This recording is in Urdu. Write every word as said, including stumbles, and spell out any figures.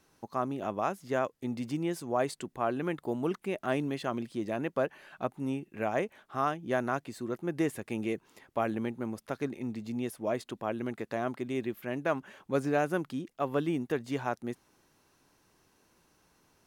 مقامی آواز یا انڈیجینیس وائس ٹو پارلیمنٹ کو ملک کے آئین میں شامل کیے جانے پر اپنی رائے ہاں یا نہ کی صورت میں دے سکیں گے۔ پارلیمنٹ میں مستقل انڈیجینیس وائس ٹو پارلیمنٹ کے قیام کے لیے ریفرینڈم وزیر اعظم کی اولین ترجیحات میں